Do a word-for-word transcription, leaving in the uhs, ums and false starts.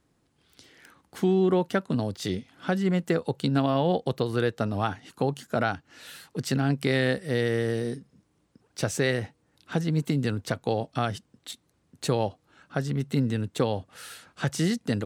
空路客のうち初めて沖縄を訪れたのは飛行機からうちなんけ、えー、茶政初めてんでの茶香あ町初めてんでの町はちじゅってんろ